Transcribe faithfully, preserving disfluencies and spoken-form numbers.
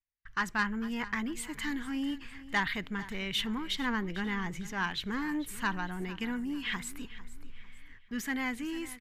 از برنامه انیس تنهایی در خدمت شما شنوندگان عزیز و ارجمند سروران گرامی هستیم. دوستان عزیز،